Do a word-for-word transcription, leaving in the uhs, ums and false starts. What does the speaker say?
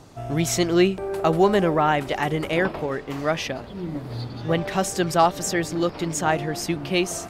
Recently, a woman arrived at an airport in Russia. When customs officers looked inside her suitcase,